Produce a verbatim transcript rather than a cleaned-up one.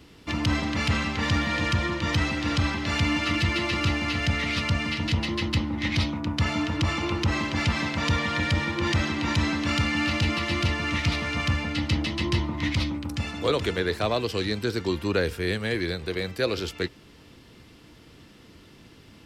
Bueno, que me dejaba a los oyentes de Cultura F M, evidentemente, a los espectadores